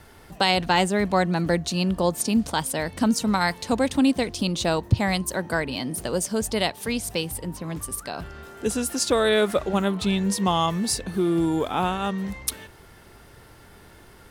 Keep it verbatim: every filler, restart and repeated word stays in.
by advisory board member Jean Goldstein-Plesser comes from our October twenty thirteen show, Parents or Guardians, that was hosted at Free Space in San Francisco. This is the story of one of Jean's moms who um,